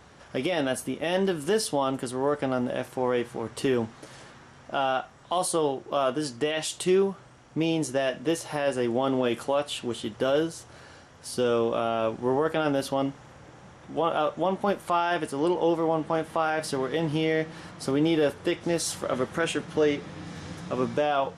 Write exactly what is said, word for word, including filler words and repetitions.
Again, that's the end of this one because we're working on the F four A four two. Uh, also, uh, this dash two means that this has a one-way clutch, which it does. So uh, we're working on this one. One, uh, one point five, it's a little over one point five, so we're in here. So we need a thickness of a pressure plate of about